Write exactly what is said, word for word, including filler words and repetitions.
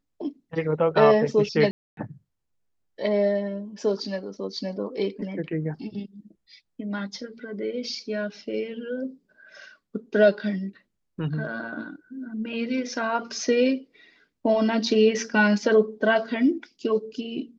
एक बताओ कहाँ अ, पे, किस सोचने स्टेट? अ, सोचने दो सोचने दो एक ठीक है मिनट। ठीक है। हम्म, हिमाचल प्रदेश या फिर उत्तराखंड। अ, हम्म। मेरे हिसाब से होना चाहिए इसका आंसर उत्तराखंड, क्योंकि